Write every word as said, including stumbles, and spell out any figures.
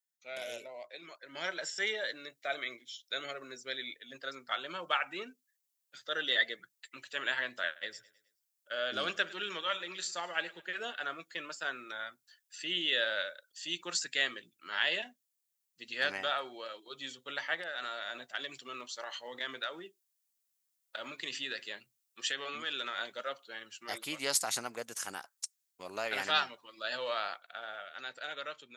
فلو المهاره الاساسيه ان انت تتعلم انجلش، ده المهاره بالنسبه لي اللي انت لازم تتعلمها، وبعدين اختار اللي يعجبك، ممكن تعمل اي حاجه انت عايزها. أه لو انت بتقول الموضوع الانجليش صعب عليك وكده، انا ممكن مثلا في في كورس كامل معايا فيديوهات بقى واوديوز وكل حاجه، انا انا اتعلمت منه بصراحه، هو جامد قوي، ممكن يفيدك يعني، مش هيبقى ممل، انا جربته يعني مش ممل اكيد يا اسطى، عشان انا بجد اتخنقت والله يعني. انا فاهمك والله، هو انا انا جربته